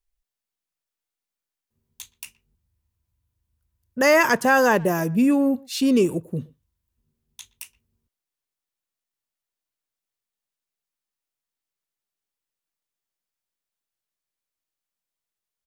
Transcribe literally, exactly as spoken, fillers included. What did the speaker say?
Ɗaya a tara da biyu shi ne uku.